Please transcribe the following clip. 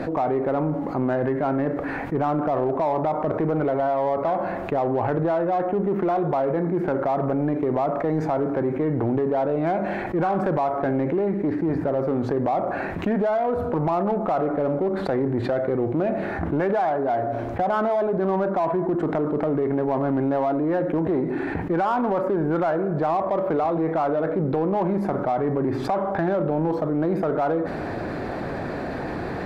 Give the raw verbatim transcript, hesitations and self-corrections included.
कार्यक्रम अमेरिका ने ईरान का रोका हुआ था, प्रतिबंध लगाया हुआ था, क्या वो हट जाएगा? क्योंकि फिलहाल बाइडेन की सरकार बनने के बाद कई सारे तरीके ढूंढे जा रहे हैं ईरान से बात करने के लिए, किसी तरह से उनसे बात की जाए और उस परमाणु कार्यक्रम को सही दिशा के रूप में ले जाया जाए। खैर आने वाले दिनों में काफी कुछ उथल पुथल देखने को हमें मिलने वाली है, क्योंकि ईरान वर्सेस इजराइल, जहां पर फिलहाल ये कहा जा रहा है कि दोनों ही सरकारें बड़ी सख्त हैं और दोनों सर, नई सरकारें